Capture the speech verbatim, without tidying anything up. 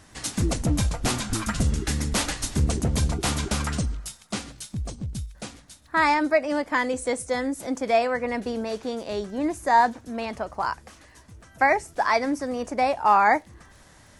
Hi, I'm Brittany with Conde Systems, and today we're going to be making a Unisub mantle clock. First, the items you'll need today are